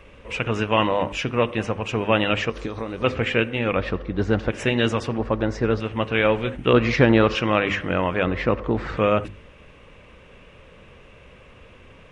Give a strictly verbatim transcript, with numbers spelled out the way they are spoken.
Przekazywano trzykrotnie zapotrzebowanie na środki ochrony bezpośredniej oraz środki dezynfekcyjne z zasobów Agencji Rezerw Materiałowych. Do dzisiaj nie otrzymaliśmy omawianych środków.